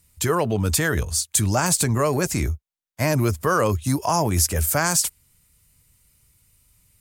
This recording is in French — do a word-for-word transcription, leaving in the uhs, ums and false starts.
durable materials to last and grow with you. And with Burrow, you always get fast,